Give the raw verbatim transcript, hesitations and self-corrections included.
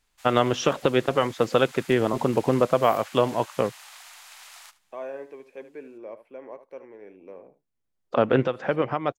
انا مش شخص بيتابع مسلسلات كتير، انا ممكن بكون بتابع افلام اكتر. اه يعني انت بتحب الافلام اكتر من ال طيب انت بتحب المسلسلات. محمد